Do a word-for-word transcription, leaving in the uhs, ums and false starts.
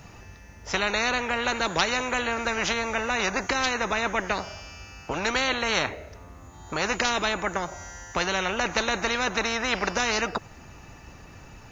சில நேரங்கள்ல அந்த பயங்கள் இருந்த விஷயங்கள்லாம் எதுக்காக இதை பயப்பட்டோம்? ஒண்ணுமே இல்லையே, எதுக்காக பயப்பட்டோம்? இப்ப இதுல நல்ல தெல்ல தெளிவா தெரியுது, இப்படித்தான் இருக்கும்.